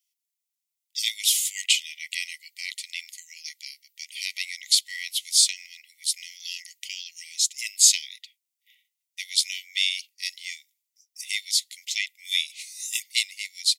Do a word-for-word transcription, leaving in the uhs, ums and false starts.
I was fortunate, again I go back to Neem Karoli Baba, but having an experience with someone who was no longer polarized inside. There was no me and you. He was a complete we. I mean, he was